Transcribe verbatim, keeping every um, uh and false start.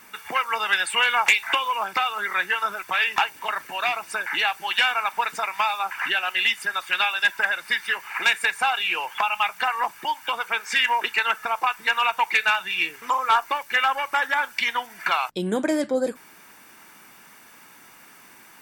Pueblos de Venezuela en todos los estados y regiones del país a incorporarse y a apoyar a la Fuerza Armada y a la Milicia Nacional en este ejercicio necesario para marcar los puntos defensivos y que nuestra patria no la toque nadie, no la toque la bota yanqui nunca. En nombre del Poder